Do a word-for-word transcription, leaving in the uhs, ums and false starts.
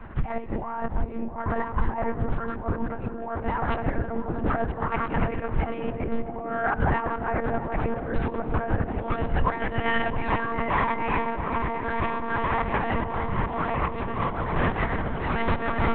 Adding one, finding more than outsiders, the first one was much more than outsiders, the woman president. I can't think of anything more outsiders than like the first woman president, woman president.